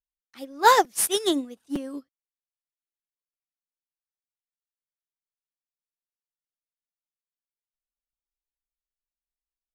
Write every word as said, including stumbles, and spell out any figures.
I love singing with you.